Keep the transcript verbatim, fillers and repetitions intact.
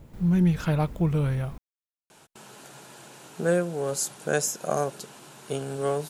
ไม่มีใครรักกูเลยอ่ะ Mel was passed out in Rose